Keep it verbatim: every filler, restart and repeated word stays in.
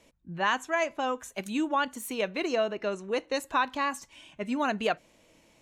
That's right, folks. If you want to see a video that goes with this podcast, if you want to be a